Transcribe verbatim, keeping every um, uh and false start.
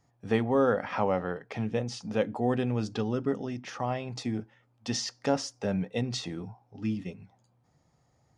They were, however, convinced that Gordon was deliberately trying to disgust them into leaving.